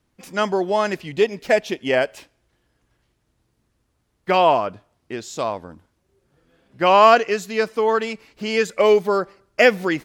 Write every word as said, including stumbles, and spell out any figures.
Number one, if you didn't catch it yet, God is sovereign. God is the authority. He is over everything.